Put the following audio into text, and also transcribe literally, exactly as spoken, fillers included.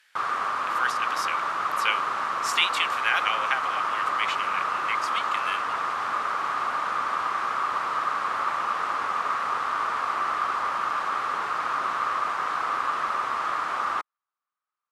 the first episode. So stay tuned for that. I'll have a lot more information on that next week, and then